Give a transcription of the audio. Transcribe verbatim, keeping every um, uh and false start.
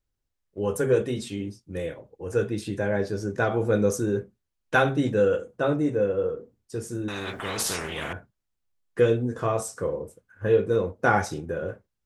我这个地区没有，我这个地区大概就是大部分都是当地的当地的就是 grocery 啊，跟 Costco，还有那种大型的